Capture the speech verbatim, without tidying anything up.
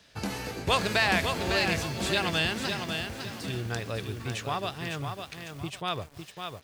Welcome back, Welcome ladies back, and gentlemen, gentlemen, to Nightlight with Pete Schwaba. I am Pete Schwaba.